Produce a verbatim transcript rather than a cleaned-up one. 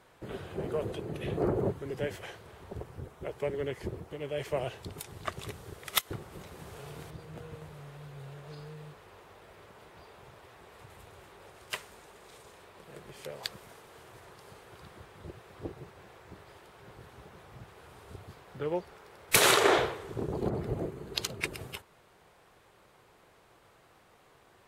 Gott, quando dai fa, quando quando dai fare. There we fell. Double.